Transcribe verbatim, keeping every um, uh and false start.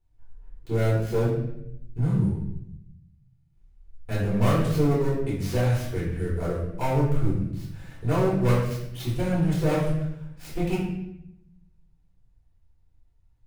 To answer, no. And the monosyllable exasperated her out of all prudence, and all at once she found herself speaking